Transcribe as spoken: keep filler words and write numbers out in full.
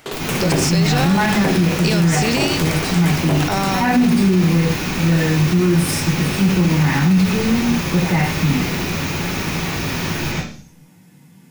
decision in city um, how do you do with the groups, with the people around you, with that community?